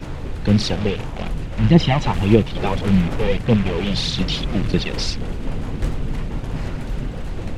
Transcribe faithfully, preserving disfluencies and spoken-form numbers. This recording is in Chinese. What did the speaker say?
跟神类有关。你在其他场合也有提到说你会更留意实体物这件事。